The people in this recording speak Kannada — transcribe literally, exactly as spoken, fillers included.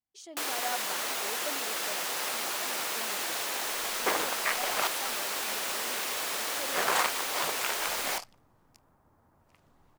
ಪ್ರತಿ ಶನಿವಾರ ಬ್ಯಾಂಕ್ ಓಪನ್ ಇರುತ್ತೆ ಅಂತ ನಾನ್ ಅನ್ಕೊಂಡಿರ್ಲಿಲ್ಲ. ಇಷ್ಟು ಒಳ್ಳೆ ಕೆಲ್ಸ ಮಾಡ್ತಿದೀವಿ ಅನ್ನೋದು ನಂಗ್ ಆಶ್ಚರ್ಯ ಆಗೋಯ್ತು.